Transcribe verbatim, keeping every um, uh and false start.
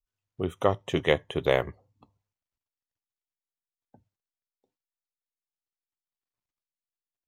We've got to get to them.